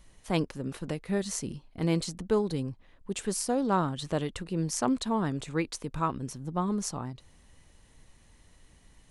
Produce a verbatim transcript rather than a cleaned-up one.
thanked them for their courtesy, and entered the building, which was so large that it took him some time to reach the apartments of the Barmecide.